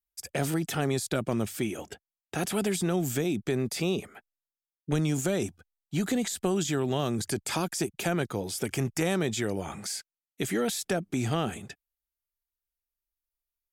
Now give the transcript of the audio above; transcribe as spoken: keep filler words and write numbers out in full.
every time you step on the field. That's why there's no vape in team. When you vape, you can expose your lungs to toxic chemicals that can damage your lungs. If you're a step behind,